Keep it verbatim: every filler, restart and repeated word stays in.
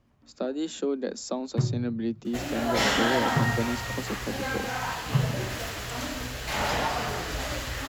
Studies show that sound sustainability standards lower a company's cost of capital.